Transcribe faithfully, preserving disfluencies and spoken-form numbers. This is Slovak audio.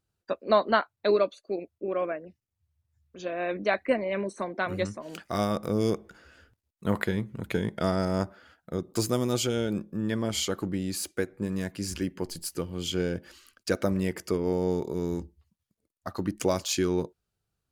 to, no, na európsku úroveň. Že vďaka nemu som tam, mm-hmm. kde som. A, uh, OK, OK. A uh, to znamená, že nemáš akoby spätne nejaký zlý pocit z toho, že ťa tam niekto uh, akoby tlačil